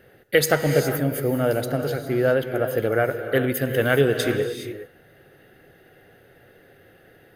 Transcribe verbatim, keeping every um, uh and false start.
Esta competición fue una de las tantas actividades para celebrar el bicentenario de Chile.